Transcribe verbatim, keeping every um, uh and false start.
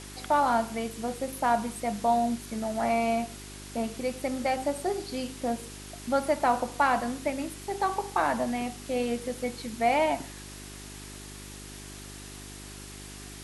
Te falar, às vezes você sabe se é bom, se não é. E aí, queria que você me desse essas dicas. Você tá ocupada? Não sei nem se você tá ocupada, né? Porque se você tiver,